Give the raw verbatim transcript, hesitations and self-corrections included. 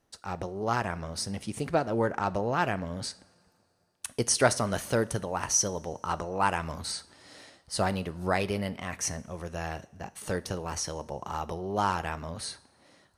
abelaramos. And if you think about the word abelaramos, it's stressed on the third to the last syllable, abelaramos. So I need to write in an accent over that, that third to the last syllable, abelaramos.